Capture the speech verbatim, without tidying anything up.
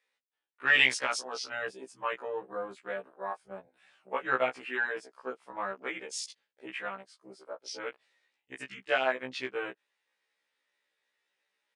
Greetings, Castle listeners. It's Michael Rose Red Rothman. What you're about to hear is a clip from our latest Patreon exclusive episode. It's a deep dive into the